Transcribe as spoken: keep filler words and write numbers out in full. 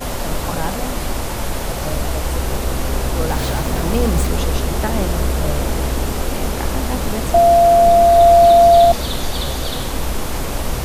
קולאג'ה, הוא הולך שעה פעמים, מסלול של שנתיים, וככה הגעתי בעצם.